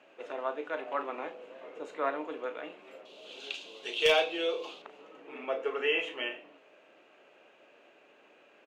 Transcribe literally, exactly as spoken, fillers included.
सर्वाधिक का रिकॉर्ड बना है, तो उसके बारे में कुछ बताएं। देखिए, आज मध्य प्रदेश में